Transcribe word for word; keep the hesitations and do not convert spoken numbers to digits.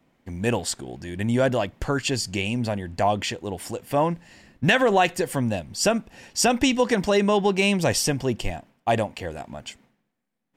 middle school, dude, and you had to like purchase games on your dog shit little flip phone. Never liked it from them. Some some people can play mobile games. I simply can't. I don't care that much.